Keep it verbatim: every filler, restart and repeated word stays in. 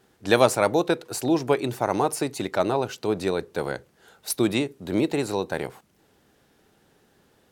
Для вас работает служба информации телеканала «Что делать ТВ». В студии Дмитрий Золотарев.